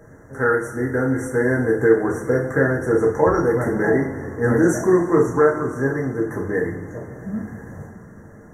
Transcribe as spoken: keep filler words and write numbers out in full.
Parents need to understand that there were sped parents as a part of that right. committee, and right. this group was representing the committee.